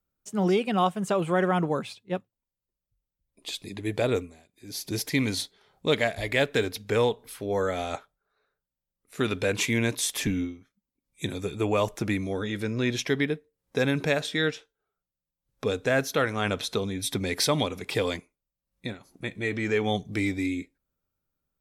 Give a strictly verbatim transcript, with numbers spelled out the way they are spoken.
in the league, and offense that was right around worst. Yep. Just need to be better than that. This, this team is, look, I, I get that it's built for uh, for the bench units to, you know, the, the wealth to be more evenly distributed than in past years. But that starting lineup still needs to make somewhat of a killing. You know, may, maybe they won't be the